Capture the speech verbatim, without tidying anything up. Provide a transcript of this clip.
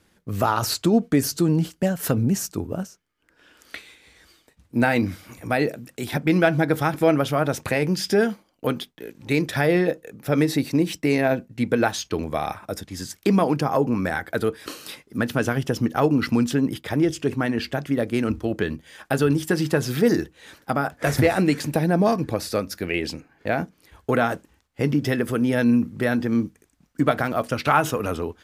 Warst du, bist du nicht mehr? Vermisst du was? Nein, weil ich bin manchmal gefragt worden, was war das Prägendste? Und den Teil vermisse ich nicht, der die Belastung war. Also dieses immer unter Augenmerk. Also manchmal sage ich das mit Augenschmunzeln. Ich kann jetzt durch meine Stadt wieder gehen und popeln. Also nicht, dass ich das will, aber das wäre am nächsten Tag in der Morgenpost sonst gewesen. Ja? Oder Handy telefonieren während dem Übergang auf der Straße oder so.